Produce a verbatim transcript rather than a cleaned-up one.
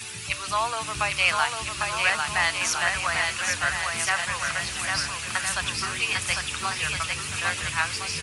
It was all over by daylight. All over by daylight. Red men sped away and sped away several hours, and such booty as they could plunder from the houses.